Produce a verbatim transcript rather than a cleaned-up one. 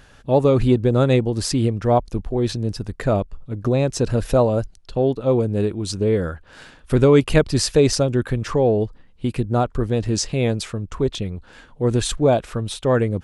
Although he had been unable to see him drop the poison into the cup, a glance at Hafela told Owen that it was there. For though he kept his face under control, he could not prevent his hands from twitching or the sweat from starting